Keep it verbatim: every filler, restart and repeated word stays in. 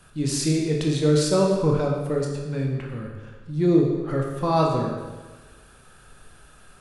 You see, it is yourself who have first named her, you, her father.